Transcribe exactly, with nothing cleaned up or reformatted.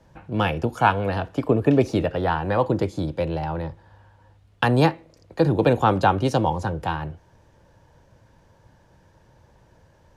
ใหม่ทุกครั้งนะครับที่คุณขึ้นไปขี่จักรยานแม้ว่าคุณจะขี่เป็นแล้วเนี่ยอันเนี้ยก็ถือว่าเป็นความจำที่สมองสั่งการ